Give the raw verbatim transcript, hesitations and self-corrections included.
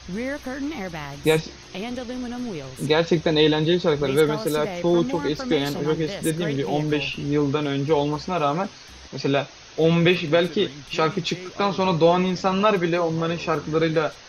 rear curtain airbags, and aluminum wheels. Gerçekten eğlenceli şarkılar ve mesela çoğu çok eski, yani Öfkesiz dediğim gibi on beş yıldan önce olmasına rağmen mesela on beş belki şarkı çıktıktan sonra doğan insanlar bile onların şarkılarıyla